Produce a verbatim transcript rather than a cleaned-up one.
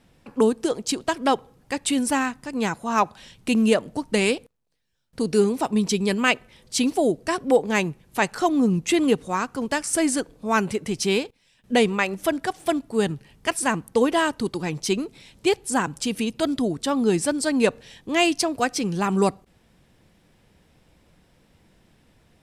đối tượng chịu tác động, các chuyên gia, các nhà khoa học, kinh nghiệm quốc tế. Thủ tướng Phạm Minh Chính nhấn mạnh, Chính phủ các bộ ngành phải không ngừng chuyên nghiệp hóa công tác xây dựng, hoàn thiện thể chế, đẩy mạnh phân cấp phân quyền, cắt giảm tối đa thủ tục hành chính, tiết giảm chi phí tuân thủ cho người dân doanh nghiệp ngay trong quá trình làm luật.